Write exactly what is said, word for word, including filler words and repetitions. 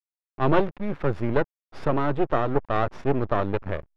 عمل کی فضیلت سماجی تعلقات سے متعلق ہے۔